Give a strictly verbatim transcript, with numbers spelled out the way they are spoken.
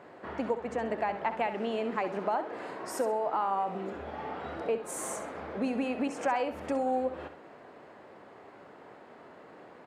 the Gopichand Academy in Hyderabad. So um, it's we, we we strive to